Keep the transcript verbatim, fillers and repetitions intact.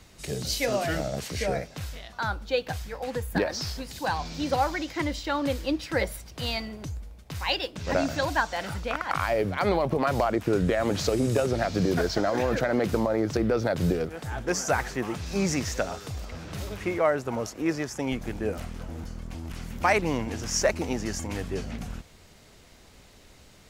Sure, uh, for sure. sure. Yeah. Um, Jacob, your oldest son, yes. who's twelve, he's already kind of shown an interest in fighting. How do you feel about that as a dad? I, I'm the one who put my body through the damage so he doesn't have to do this. And I'm the one trying to make the money so he doesn't have to do it. This is actually the easy stuff. P R is the most easiest thing you can do. Fighting is the second easiest thing to do.